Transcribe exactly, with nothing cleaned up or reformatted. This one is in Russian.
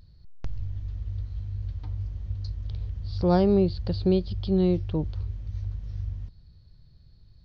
слаймы из косметики на ютуб